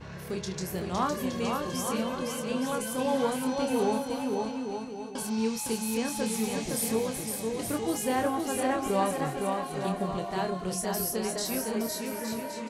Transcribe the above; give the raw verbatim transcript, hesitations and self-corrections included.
foi de dezenove vírgula cinco por cento em relação ao ano anterior. mil seiscentas e uma pessoas se propuseram a fazer a prova. Quem completar o processo seletivo